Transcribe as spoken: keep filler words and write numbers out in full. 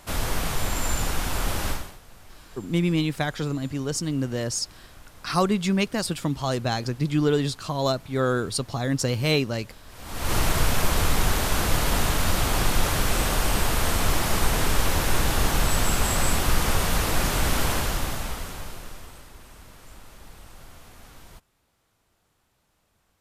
Or maybe manufacturers that might be listening to this, how did you make that switch from poly bags? Like, did you literally just call up your supplier and say, hey, like...